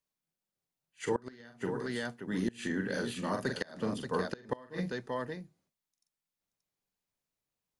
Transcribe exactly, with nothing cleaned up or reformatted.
Shortly after, shortly after we issued as not the captain's birthday party, birthday party.